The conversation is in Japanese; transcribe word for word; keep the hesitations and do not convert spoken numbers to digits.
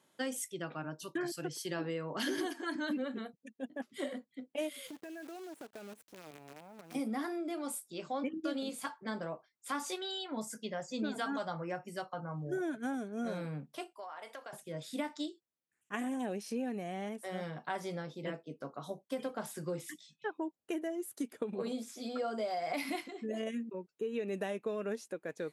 大好きだからちょっとそれ調べよう。え、魚どんな魚好きなの？え、何でも好き。本当にさ、なんだろう、刺身も好きだし、煮魚も焼き魚も。うんうんうん。うん、結構あれとか好きだ。開き？ああ、美味しいよね。うん。アジの開きとか、ホッケとかすごい好き。ホッケ大好きかも。美味しいよね。ね、ホッケいいよね。大根おろしとかちょっ